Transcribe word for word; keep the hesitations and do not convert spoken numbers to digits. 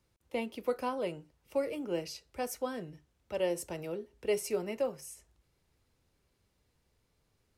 Thank you for calling. For English, press one. Para español, presione dos.